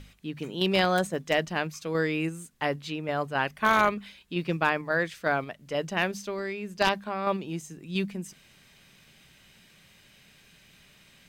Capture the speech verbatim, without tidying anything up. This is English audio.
You can email us at deadtimestories at gmail dot com. You can buy merch from deadtimestories dot com. You, you can...